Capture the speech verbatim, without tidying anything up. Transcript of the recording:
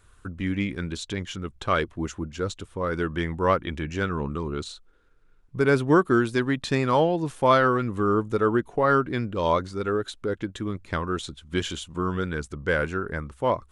beauty and distinction of type which would justify their being brought into general notice, but as workers they retain all the fire and verve that are required in dogs that are expected to encounter such vicious vermin as the badger and the fox.